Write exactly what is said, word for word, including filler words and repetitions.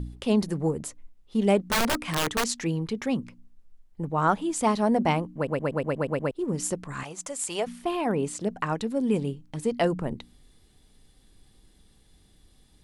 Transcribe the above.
came to the woods, he led Brindle Cow to a stream to drink. And while he sat on the bank, wait, wait, wait, wait, wait, wait, wait, he was surprised to see a fairy slip out of a lily as it opened.